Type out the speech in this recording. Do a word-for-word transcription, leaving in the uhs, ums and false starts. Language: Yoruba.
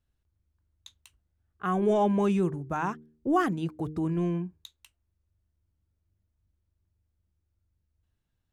Àwọn ọmọ Yorùbá wà ní Cotonou.